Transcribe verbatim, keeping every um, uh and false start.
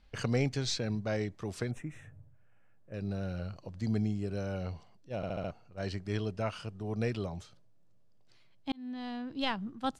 gemeentes en bij provincies. En uh, op die manier uh, ja, reis ik de hele dag door Nederland. En uh, ja, wat